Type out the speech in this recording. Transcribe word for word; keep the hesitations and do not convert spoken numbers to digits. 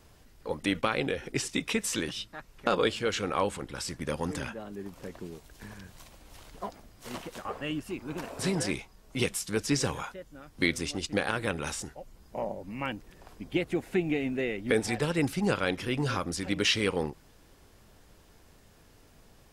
Und die Beine, ist die kitzlig. Aber ich höre schon auf und lasse sie wieder runter. Sehen Sie, jetzt wird sie sauer. Will sich nicht mehr ärgern lassen. Wenn Sie da den Finger reinkriegen, haben Sie die Bescherung.